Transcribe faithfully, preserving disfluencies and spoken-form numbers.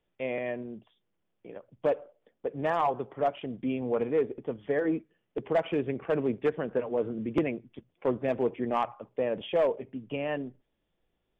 and, you know, but, but now the production being what it is, it's a very, the production is incredibly different than it was in the beginning. For example, if you're not a fan of the show, it began